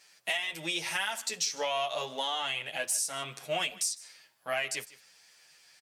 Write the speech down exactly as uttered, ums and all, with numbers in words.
And we have to draw a line at some point, right? If